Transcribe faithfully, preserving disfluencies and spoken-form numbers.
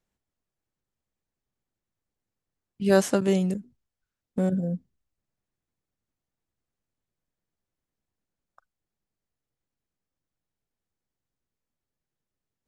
Já sabendo. Uhum.